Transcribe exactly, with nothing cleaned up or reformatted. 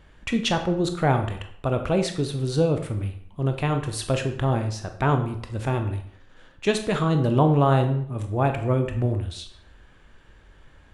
Tree Chapel was crowded, but a place was reserved for me on account of special ties that bound me to the family, just behind the long line of white-robed mourners.